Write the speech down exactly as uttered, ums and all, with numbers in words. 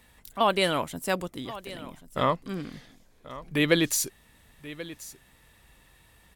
Ja, det är några år sedan. Så jag har bott i jättelänge. Ja. Mm. Ja. Det är väldigt... Det är väldigt...